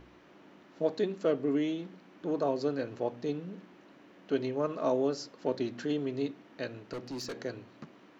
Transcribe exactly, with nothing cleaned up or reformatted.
fourteen February two thousand and fourteen twenty one hours forty three minutes and thirty Seconds